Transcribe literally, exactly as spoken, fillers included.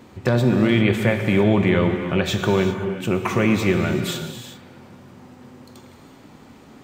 It doesn't really affect the audio unless you go in sort of crazy amounts.